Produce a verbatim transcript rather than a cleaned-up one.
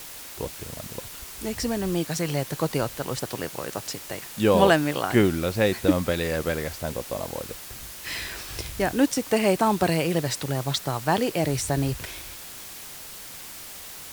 tuotti hyvän tuloksen. Eikö se mennyt Miika silleen, että kotiotteluista tuli voitot sitten Joo, molemmillaan? Kyllä, seitsemän peliä ei pelkästään kotona voitettu. Ja nyt sitten hei, Tampereen Ilves tulee vastaan välierissä, niin